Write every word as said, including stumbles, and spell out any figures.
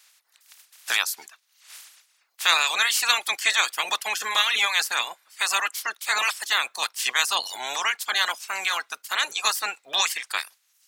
드렸습니다. 자, 오늘의 시사농촌 퀴즈. 정보통신망을 이용해서요, 회사로 출퇴근을 하지 않고 집에서 업무를 처리하는 환경을 뜻하는 이것은 무엇일까요?